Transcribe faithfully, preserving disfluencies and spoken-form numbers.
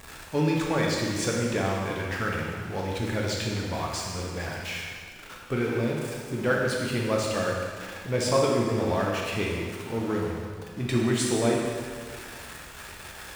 Only twice did he set me down at a turning while he took out his tinder box and lit a match. But at length, the darkness became less dark, and I saw that we were in a large cave, or room, into which the light